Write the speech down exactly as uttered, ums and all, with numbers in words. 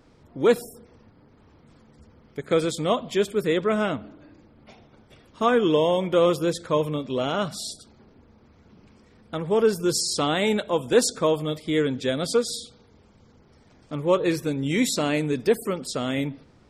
With. Because it's not just with Abraham. How long does this covenant last? And what is the sign of this covenant here in Genesis? And what is the new sign, the different sign